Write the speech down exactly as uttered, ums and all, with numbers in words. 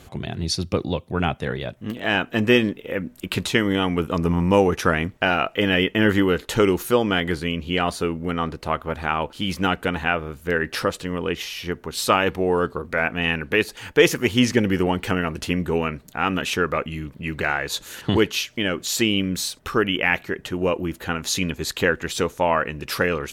Man, he says, but look, we're not there yet. Yeah, and then uh, continuing on with on the Momoa train, uh, in an interview with Total Film magazine, he also went on to talk about how he's not going to have a very trusting relationship with Cyborg or Batman, or bas- basically he's going to be the one coming on the team going, I'm not sure about you, you guys, hmm. which you know seems pretty accurate to what we've kind of seen of his character so far in the trailers.